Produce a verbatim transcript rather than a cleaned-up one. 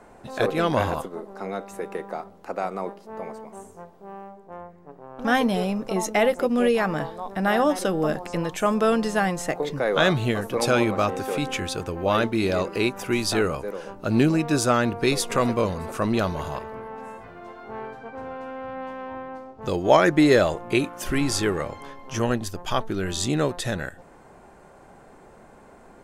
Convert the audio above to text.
At Yamaha. My name is Eriko Murayama, and I also work in the trombone design section. I am here to tell you about the features of the Y B L eight thirty, a newly designed bass trombone from Yamaha. The Y B L eight thirty joins the popular Xeno Tenor.